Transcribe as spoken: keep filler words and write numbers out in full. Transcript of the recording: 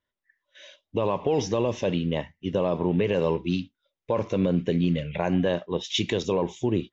De la pols de la farina i de la bromera del vi porten mantellina en randa les xiques de l'Alforí.